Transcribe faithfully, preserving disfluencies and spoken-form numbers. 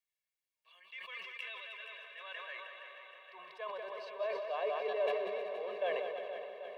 भांडी पण धुतल्याबद्दल धन्यवाद ताई. तुमच्या मदतीशिवाय काय केले असते कोण जाणे.